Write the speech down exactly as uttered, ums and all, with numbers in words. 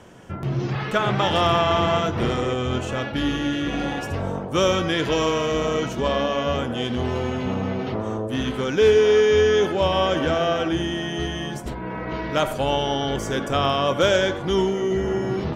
Camarades chapistes, venez rejoignez-nous. Vive les royalistes, la France est avec nous.